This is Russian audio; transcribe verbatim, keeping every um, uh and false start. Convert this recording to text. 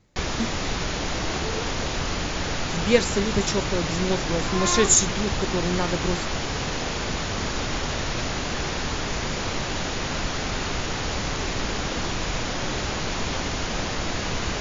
Сбер, салюта чертова безмозглая, сумасшедший друг, который надо бросить.